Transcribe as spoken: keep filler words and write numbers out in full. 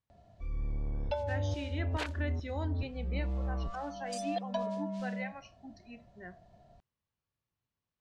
Раҫҫейре Панкратион енӗпе кунашкал Шайри ӑмӑрту пӗрремӗш хут иртнӗ.